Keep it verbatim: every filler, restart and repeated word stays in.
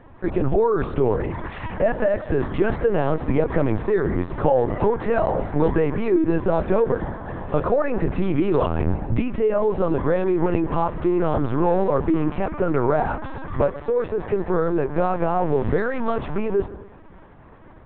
American Horror Stories. F X has just announced the upcoming series called Hotel will debut this October. According to T V Line, details on the Grammy-winning pop phenom's role are being kept under wraps, but sources confirm that Gaga will very much be the